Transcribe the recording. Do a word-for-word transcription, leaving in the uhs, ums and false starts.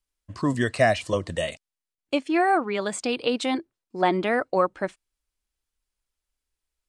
Improve your cash flow today. If you're a real estate agent, lender, or professional,